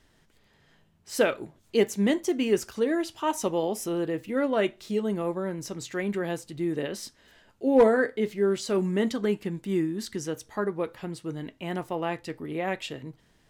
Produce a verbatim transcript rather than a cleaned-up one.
So, it's meant to be as clear as possible so that if you're like keeling over and some stranger has to do this, or if you're so mentally confused, because that's part of what comes with an anaphylactic reaction,